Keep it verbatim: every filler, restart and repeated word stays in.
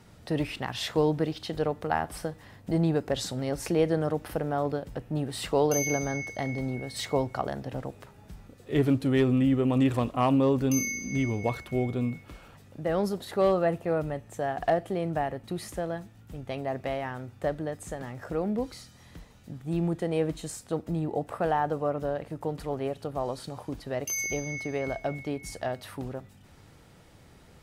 terug naar schoolberichtje erop plaatsen, de nieuwe personeelsleden erop vermelden, het nieuwe schoolreglement en de nieuwe schoolkalender erop. Eventueel nieuwe manier van aanmelden, nieuwe wachtwoorden. Bij ons op school werken we met uh, uitleenbare toestellen. Ik denk daarbij aan tablets en aan Chromebooks. Die moeten eventjes opnieuw opgeladen worden, gecontroleerd of alles nog goed werkt, eventuele updates uitvoeren.